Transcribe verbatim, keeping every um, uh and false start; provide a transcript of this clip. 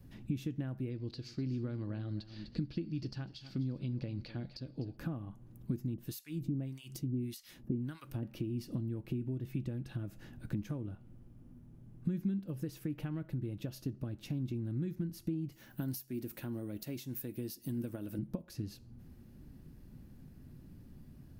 You should now be able to freely roam around, completely detached from your in-game character or car. With Need for Speed, you may need to use the number pad keys on your keyboard if you don't have a controller. Movement of this free camera can be adjusted by changing the movement speed and speed of camera rotation figures in the relevant boxes.